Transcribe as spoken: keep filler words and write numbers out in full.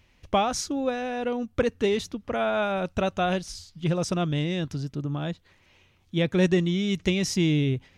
O espaço era um pretexto para tratar de relacionamentos e tudo mais. E a Claire Denis tem esse,